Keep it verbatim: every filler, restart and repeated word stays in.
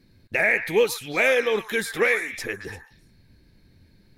That was well orchestrated.